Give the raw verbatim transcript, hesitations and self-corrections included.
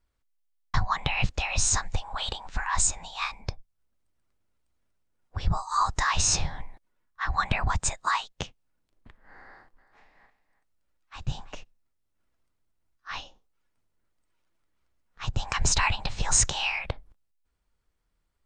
I wonder if there is something waiting for us in the end. We will all die soon. I wonder what's it like. I think... I... I think I'm starting to feel scared.